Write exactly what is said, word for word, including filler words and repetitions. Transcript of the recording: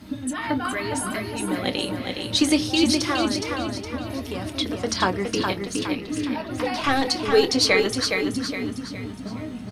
Her grace and humility. She's a huge talent, a gift to the photography industry. I can't wait to share this, to share this, to share this, to share this.